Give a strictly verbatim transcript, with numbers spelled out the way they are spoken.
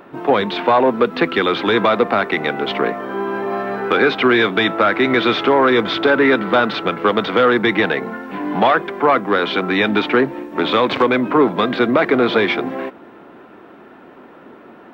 Points followed meticulously by the packing industry. The history of meatpacking is a story of steady advancement from its very beginning. Marked progress in the industry results from improvements in mechanization,